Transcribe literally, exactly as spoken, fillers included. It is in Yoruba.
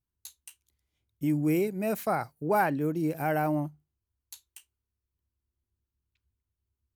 Ìwé mẹ́fà wà lórí ara wọn.